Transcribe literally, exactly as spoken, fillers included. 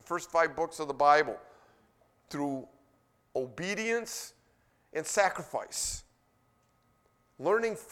first five books of the Bible, through obedience and sacrifice. Learning